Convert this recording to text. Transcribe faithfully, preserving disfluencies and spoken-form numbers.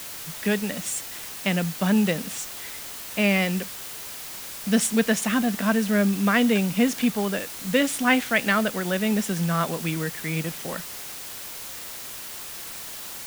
goodness and abundance. And this, with the Sabbath, God is reminding his people that this life right now that we're living, this is not what we were created for.